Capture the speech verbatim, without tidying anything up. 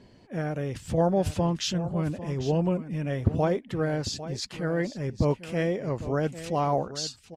at a formal function when a woman in a white dress is carrying a bouquet of red flowers.